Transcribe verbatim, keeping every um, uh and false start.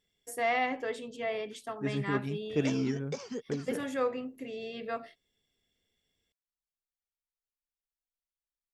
certo, hoje em dia eles estão Fez bem um na jogo vida. incrível. Pois Fez um é. jogo incrível.